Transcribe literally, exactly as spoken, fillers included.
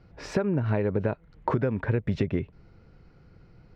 ꯁꯝꯅ ꯍꯥꯏꯔꯕꯗ ꯈꯨꯗꯝ ꯈꯔ ꯄꯤꯖꯒꯦ꯫